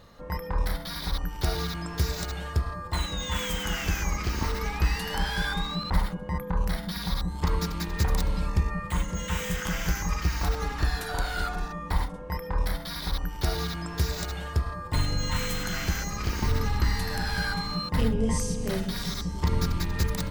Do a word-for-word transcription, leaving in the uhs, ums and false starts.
In this space,